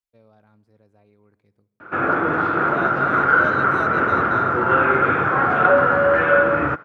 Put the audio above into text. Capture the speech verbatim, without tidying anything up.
आराम से रज़ाई ओढ़ के तो